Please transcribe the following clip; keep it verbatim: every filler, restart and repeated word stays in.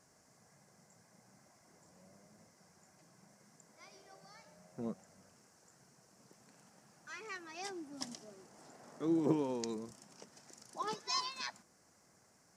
Dad, you know what? What? I have my own boom boom. Ooh. Why is that?